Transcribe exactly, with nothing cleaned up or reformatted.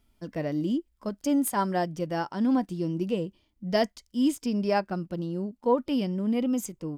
ನಾಲ್ಕರಲ್ಲಿ ಕೊಚ್ಚಿನ್ ಸಾಮ್ರಾಜ್ಯದ ಅನುಮತಿಯೊಂದಿಗೆ Dutch East India ಕಂಪನಿಯು ಕೋಟೆಯನ್ನು ನಿರ್ಮಿಸಿತು.